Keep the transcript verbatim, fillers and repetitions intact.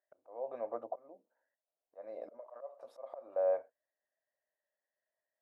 الطواجن وجوده كله. يعني لما جربت بصراحة ال-